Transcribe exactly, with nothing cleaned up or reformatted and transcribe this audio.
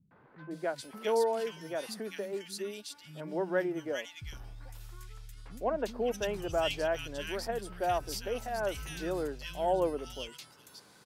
We've got some Kilroys, we got a Kusa H Z, and we're ready to go. One of the cool things about Jackson as we're heading south is they have dealers all over the place.